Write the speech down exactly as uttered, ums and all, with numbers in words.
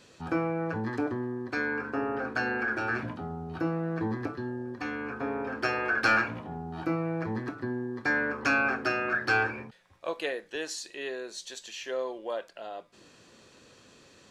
Okay, this is just to show what uh,